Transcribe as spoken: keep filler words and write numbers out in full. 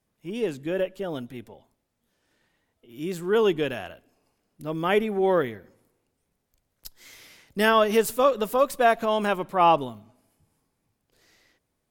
He is good at killing people. He's really good at it. The mighty warrior. Now, his fo- the folks back home have a problem.